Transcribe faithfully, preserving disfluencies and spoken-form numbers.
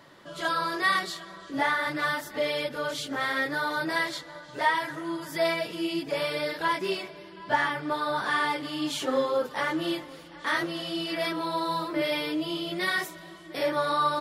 جانش لعنت به دشمنانش، در روز عید قدیر بر ما علی شد امیر. امیر مومنین است امام